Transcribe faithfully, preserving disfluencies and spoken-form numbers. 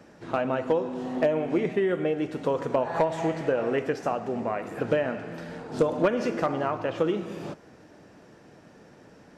Hi Michael, and we're here mainly to talk about Cosroot, the latest album by the band. So when is it coming out actually?